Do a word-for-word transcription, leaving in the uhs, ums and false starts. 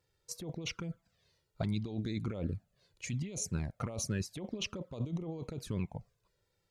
стеклышко. Они долго играли. Чудесное красное стеклышко подыгрывало котенку.